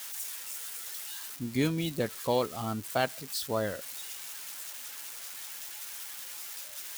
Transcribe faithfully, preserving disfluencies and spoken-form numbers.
Give me that call on Patrick Swayze.